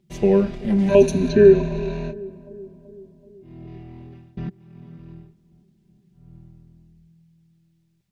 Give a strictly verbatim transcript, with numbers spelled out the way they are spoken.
four. Unhealthy material.